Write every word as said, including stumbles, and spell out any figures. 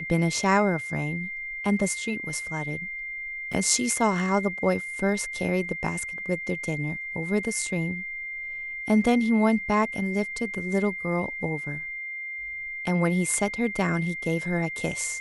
been a shower of rain, and the street was flooded. As she saw how the boy first carried the basket with their dinner over the stream, and then he went back and lifted the little girl over. And when he set her down, he gave her a kiss.